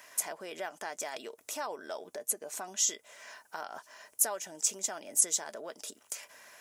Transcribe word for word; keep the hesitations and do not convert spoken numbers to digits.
才会让大家有跳楼的这个方式，呃，造成青少年自杀的问题。